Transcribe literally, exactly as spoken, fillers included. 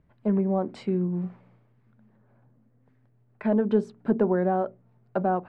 and we want to kind of just put the word out about